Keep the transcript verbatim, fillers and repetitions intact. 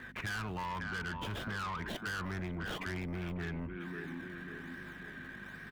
catalog that are just now experimenting with streaming and